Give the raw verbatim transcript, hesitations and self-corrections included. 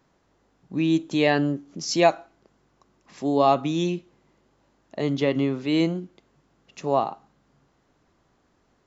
Wee Tian Siak Foo Ah Bee and Genevieve Chua